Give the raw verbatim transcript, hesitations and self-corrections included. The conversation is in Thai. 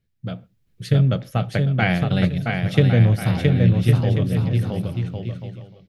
แบบเช่นแบบสัตว์แปลกๆอะไรอย่างเงี้ยเช่นไดโนเสาร์เช่นไดโนเสาร์อะไรที่เขาแบบที่เขาแบบ